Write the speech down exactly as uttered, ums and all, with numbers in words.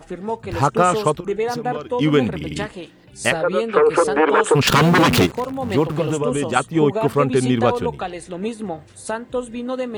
afirmó que los rusos deberán dar todo un repechaje, sabiendo que Santos es el mejor momento que los rusos. Jugar de visita o local es lo mismo. Santos vino de